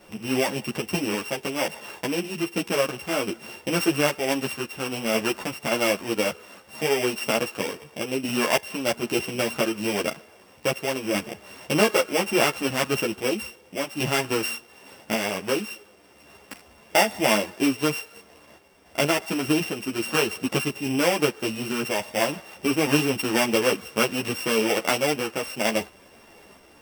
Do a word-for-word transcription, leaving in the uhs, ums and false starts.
you want me to continue or something else. Or maybe you just take it out entirely. In this example, I'm just returning a request timeout with a four oh eight status code. And maybe your upstream application knows how to deal with that. That's one example. And note that once you actually have this in place, once you have this uh, race, offline is just an optimization to this race, because if you know that the user is offline, there's no reason to run the race, right? You just say, well, I know their test's not